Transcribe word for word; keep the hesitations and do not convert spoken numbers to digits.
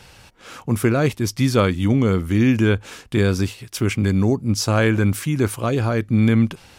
Und vielleicht ist dieser junge Wilde, der sich zwischen den Notenzeilen viele Freiheiten nimmt,